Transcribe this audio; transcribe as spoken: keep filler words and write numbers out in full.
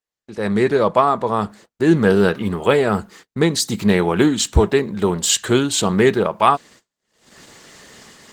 Af Mette og Barbara ved med at ignorere, mens de gnaver løs på den luns kød, som Mette og Barbara